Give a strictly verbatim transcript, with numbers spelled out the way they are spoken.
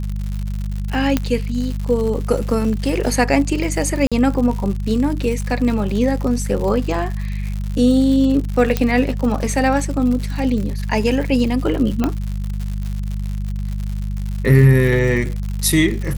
Ay, qué rico. ¿Con, con qué? O sea, acá en Chile se hace relleno como con pino, que es carne molida con cebolla y por lo general es como esa la base con muchos aliños. ¿Allá lo rellenan con lo mismo? Eh, sí, es